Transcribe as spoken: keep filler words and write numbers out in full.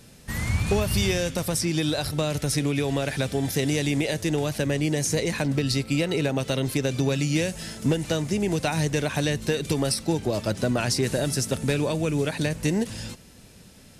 وفي تفاصيل الأخبار، تصل اليوم رحلة ثانية لمئة وثمانين سائحا بلجيكيا إلى مطار انفيذا الدولي من تنظيم متعهد الرحلات توماس كوك. وقد تم عشية أمس استقبال أول رحلة